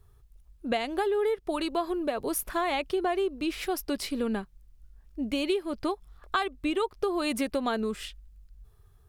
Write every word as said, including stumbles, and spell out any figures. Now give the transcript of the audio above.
ব্যাঙ্গালোরের পরিবহন ব্যবস্থা একেবারেই বিশ্বস্ত ছিল না, দেরি হতো আর বিরক্ত হয়ে যেত মানুষ।